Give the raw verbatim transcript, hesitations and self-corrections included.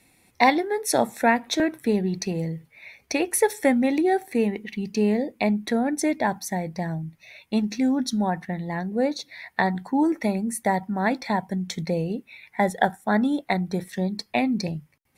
Elements of fractured fairy tale takes a familiar fairy tale and turns it upside down, includes modern language and cool things that might happen today, has a funny and different ending.